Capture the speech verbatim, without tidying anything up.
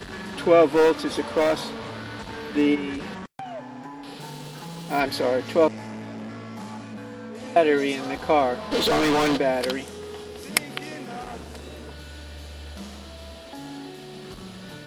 twelve volts is across the, I'm sorry, twelve battery in the car. There's only one battery.